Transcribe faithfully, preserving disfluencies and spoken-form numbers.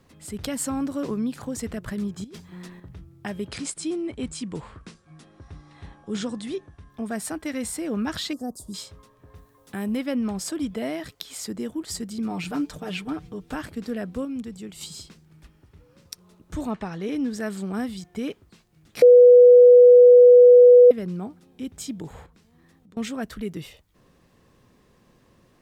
C'est Cassandre au micro cet après-midi, avec Christine et Thibaut. Aujourd'hui, on va s'intéresser au marché gratuit, un événement solidaire qui se déroule ce dimanche vingt-trois juin au parc de la Baume de Dieulefit. Pour en parler, nous avons invité l'événement et Thibaut. Bonjour à tous les deux.